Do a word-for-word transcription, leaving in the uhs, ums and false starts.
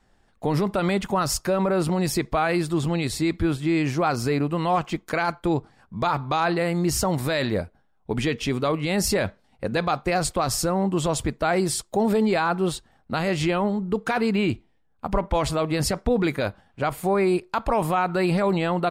conjuntamente com as câmaras municipais dos municípios de Juazeiro do Norte, Crato, Barbalha e Missão Velha. O objetivo da audiência é debater a situação dos hospitais conveniados na região do Cariri. A proposta da audiência pública já foi aprovada em reunião da